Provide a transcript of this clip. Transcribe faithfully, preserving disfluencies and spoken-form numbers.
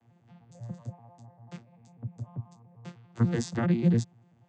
From this study it is